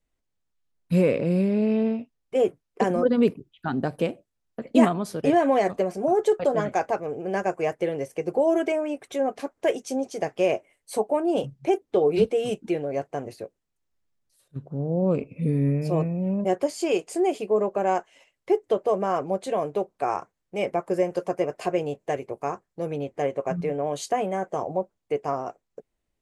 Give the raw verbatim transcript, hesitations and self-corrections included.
へえ。で、え、あの、ゴールデンウィーク期間だけ？いや、今もそれ？今もやってます。もうちょっとなんか多分長くやってるんですけど、ゴールデンウィーク中のたったいちにちだけ、そこにペットを入れていいっていうのをやったんですよ。すごい。へそう。で、え。私、常日頃から、ペットと、まあ、もちろんどっか、ね、漠然と、例えば食べに行ったりとか、飲みに行ったりとかっていうのをしたいなとは思ってた